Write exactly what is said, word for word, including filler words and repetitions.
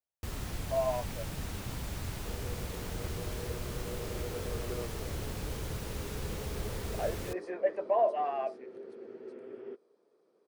Oh, okay. It's, it's about uh,